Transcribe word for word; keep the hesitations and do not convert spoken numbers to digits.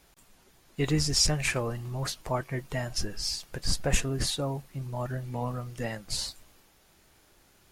It is essential in most partnered dances, but especially so in modern ballroom dance.